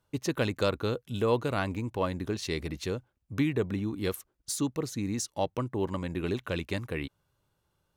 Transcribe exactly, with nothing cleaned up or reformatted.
മികച്ച കളിക്കാർക്ക് ലോക റാങ്കിംഗ് പോയിന്റുകൾ ശേഖരിച്ച് B W F super series open ടൂർണമെന്റുകളിൽ കളിക്കാൻ കഴിയും.